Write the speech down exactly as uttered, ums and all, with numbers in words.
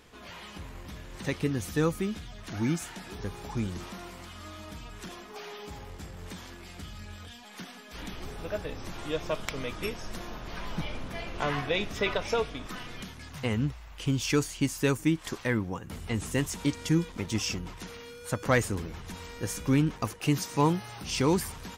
taking a selfie with the queen. Look at this. You just have to make this, and they take a selfie. And King shows his selfie to everyone and sends it to Magician. Surprisingly, the screen of King's phone shows